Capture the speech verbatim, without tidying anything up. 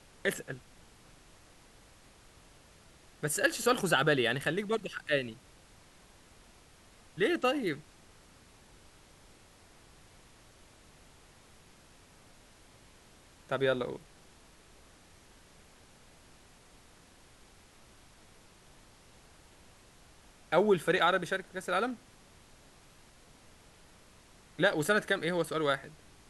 اسال. ما تسالش سؤال خزعبلي يعني، خليك برضو حقاني. ليه طيب؟ طب يلا قول. اول فريق عربي شارك في كاس العالم. لا، وسنه كام؟ ايه هو سؤال واحد.